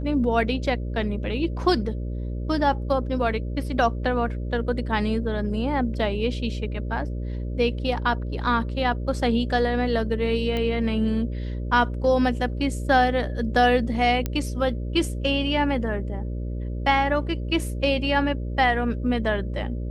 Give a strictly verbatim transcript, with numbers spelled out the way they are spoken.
अपनी body check करनी पड़ेगी खुद खुद आपको अपनी बॉडी, किसी डॉक्टर वॉक्टर को दिखाने की ज़रूरत नहीं है। आप जाइए शीशे के पास, देखिए आपकी आंखें आपको सही कलर में लग रही है या नहीं, आपको मतलब कि सर दर्द है, किस वज, किस एरिया में दर्द है, पैरों के किस एरिया में पैरों में दर्द है।